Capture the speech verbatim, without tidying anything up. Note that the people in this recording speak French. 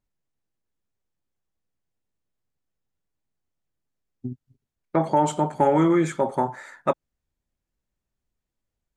Je comprends, je comprends, oui, oui, je comprends.